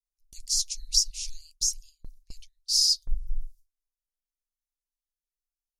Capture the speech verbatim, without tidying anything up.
textures, shapes, and patterns.